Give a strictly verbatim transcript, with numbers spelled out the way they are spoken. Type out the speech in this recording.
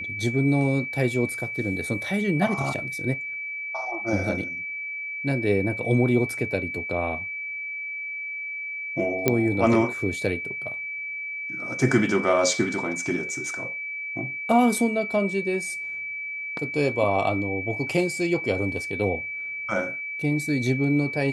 自分の体重を使ってるんで、その体重に慣れてきちゃうんですよね。ああ、はいまさに。はいはい。なんで、なんか重りをつけたりとか、そういうおー、ので工あの、夫したりとか。手首とか足首とかにつけるやつですか？んああ、そんな感じです。例えば、あの、僕、懸垂よくやるんですけど、はい。懸垂自分の体